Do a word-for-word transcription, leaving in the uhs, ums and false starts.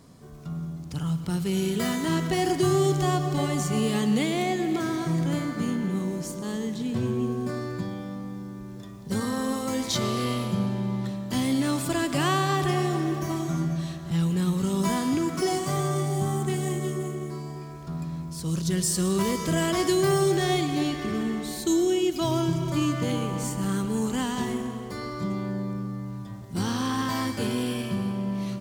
Troppa vela la perduta poesia nel mare di nostalgia. Dolce è il naufragare un po', è un'aurora nucleare. Sorge il sole tra le dune e gli blu sui volti dei samurai.